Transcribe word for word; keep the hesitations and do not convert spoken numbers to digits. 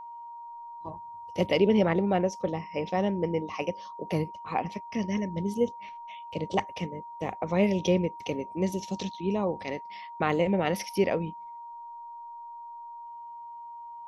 اه، كانت تقريبا هي معلمه مع الناس كلها، هي فعلا من الحاجات. وكانت على فكره انها لما نزلت كانت، لا كانت فايرال جامد، كانت نزلت فتره طويله وكانت معلمه مع ناس كتير قوي.